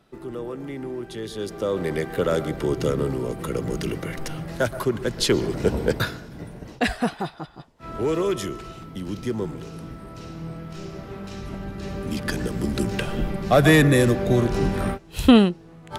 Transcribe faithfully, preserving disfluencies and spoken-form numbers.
అనుకున్నవన్నీ నువ్వు చేసేస్తావు, నేను ఎక్కడ ఆగిపోతానో నువ్వు అక్కడ మొదలు పెడతావు. నాకు నచ్చవు. ఓ రోజు ఈ ఉద్యమంలో నీకన్నా ముందుంటా. అదే నేను కోరుకుంటా.